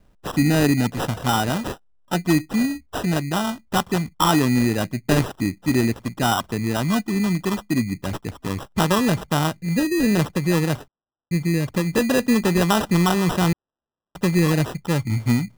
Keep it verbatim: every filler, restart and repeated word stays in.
στην έρημο της Σαχάρας. Από εκεί συναντά κάποιον άλλον ήρωα που πέφτει κυριολεκτικά από τον ουρανό, που είναι ο μικρός πρίγκιπας κι αυτός. Παρ' όλα αυτά δεν είναι αυτοβιογραφικό βιβλίο αυτό, δεν πρέπει να το διαβάσουμε μάλλον σαν αυτοβιογραφικό. Mm-hmm.